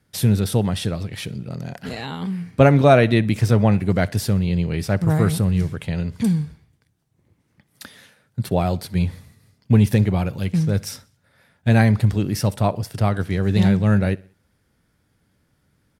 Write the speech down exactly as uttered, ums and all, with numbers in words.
as soon as I sold my shit, I was like, I shouldn't have done that. Yeah. But I'm glad I did because I wanted to go back to Sony anyways. I prefer right. Sony over Canon. It's wild to me when you think about it. Like mm. that's, and I am completely self-taught with photography. Everything yeah. I learned, I